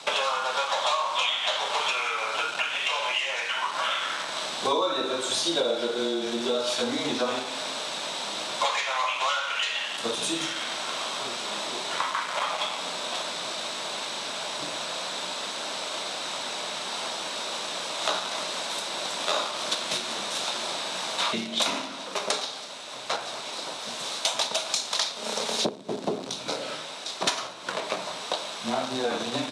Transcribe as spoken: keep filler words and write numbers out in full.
Bah ouais, il n'y a pas de souci, là, je vais dire à Tiffany, mais j'arrive. Ok, ça marche, ouais, pas de souci. Pas de souci.